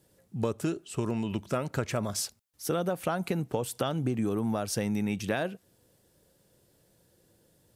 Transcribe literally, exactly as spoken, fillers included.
Batı sorumluluktan kaçamaz. Sırada Frankenpost'tan bir yorum var sayın dinleyiciler.